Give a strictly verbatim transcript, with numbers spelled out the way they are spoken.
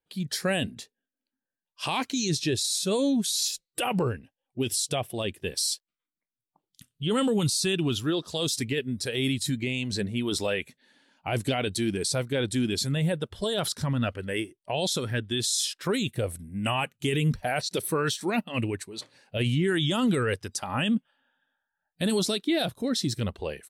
hockey trend. Hockey is just so stubborn with stuff like this. You remember when Sid was real close to getting to eighty-two games and he was like, I've got to do this. I've got to do this. And they had the playoffs coming up and they also had this streak of not getting past the first round, which was a year younger at the time. And it was like, yeah, of course he's going to play.